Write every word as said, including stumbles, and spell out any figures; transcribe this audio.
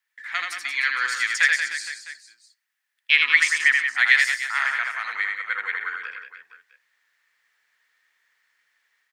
come to the University of Texas in recent memory. I guess I gotta find a way, a better way to word that.